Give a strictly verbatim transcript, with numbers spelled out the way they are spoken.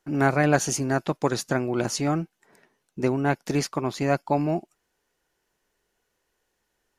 Narra el asesinato por estrangulación de una actriz conocida como